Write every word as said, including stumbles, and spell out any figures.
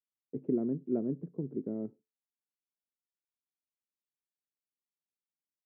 Es que la men la mente es complicada.